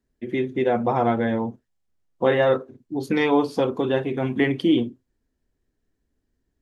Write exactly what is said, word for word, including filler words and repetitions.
फिर फिर आप बाहर आ गए हो। और यार उसने उस सर को जाके कंप्लेंट की।